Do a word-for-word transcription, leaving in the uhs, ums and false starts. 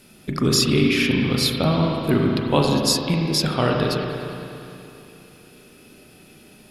The glaciation was found through deposits in the Sahara Desert.